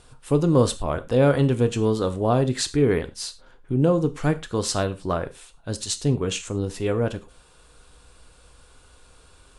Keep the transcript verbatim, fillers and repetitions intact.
For the most part, they are individuals of wide experience who know the practical side of life as distinguished from the theoretical.